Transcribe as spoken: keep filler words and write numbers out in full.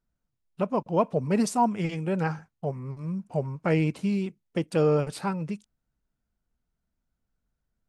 แล้วปรากฏว่าผมไม่ได้ซ่อมเองด้วยนะผมผมไปที่ไปเจอช่างที่